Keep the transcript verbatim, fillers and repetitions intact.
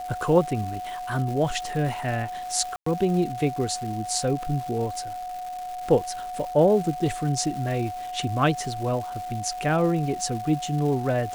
accordingly, Anne washed her hair, scrubbing it vigorously with soap and water. But for all the difference it made, she might as well have been scouring its original red